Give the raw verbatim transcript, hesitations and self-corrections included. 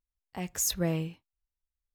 X-ray,